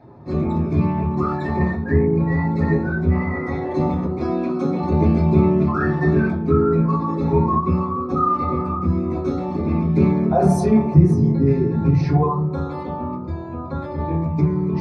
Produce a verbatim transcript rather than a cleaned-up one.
Assume tes idées, tes choix.